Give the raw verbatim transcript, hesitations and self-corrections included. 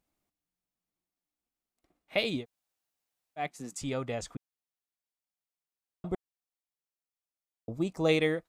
Hey, back to the T O desk. A week later,